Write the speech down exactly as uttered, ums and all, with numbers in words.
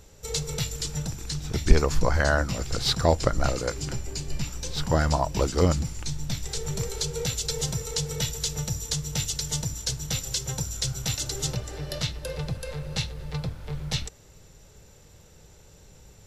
It's a beautiful heron with a sculpin out at Esquimalt Lagoon.